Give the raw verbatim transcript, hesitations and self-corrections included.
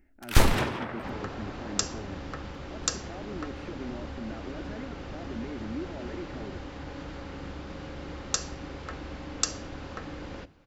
as the technical color from the time before. What's the problem with shoving off from that? Well, I'll tell you what the problem is, and you've already told it.